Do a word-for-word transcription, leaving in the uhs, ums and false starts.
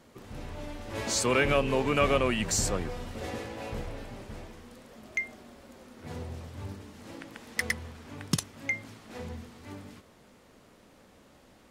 それが信長の戦よ。